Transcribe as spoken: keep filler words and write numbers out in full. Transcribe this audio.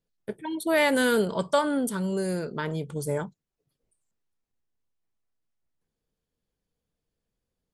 평소에는 어떤 장르 많이 보세요?